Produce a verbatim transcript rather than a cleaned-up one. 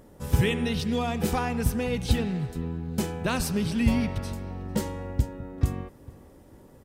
Find ich nur ein feines Mädchen, das mich liebt.